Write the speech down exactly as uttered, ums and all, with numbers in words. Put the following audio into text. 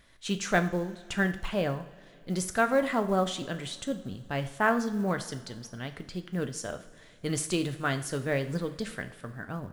She trembled, turned pale, and discovered how well she understood me by a thousand more symptoms than I could take notice of, in a state of mind so very little different from her own.